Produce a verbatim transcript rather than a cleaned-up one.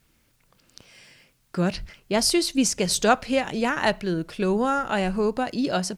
Godt. Jeg synes, vi skal stoppe her. Jeg er blevet klogere, og jeg håber, I også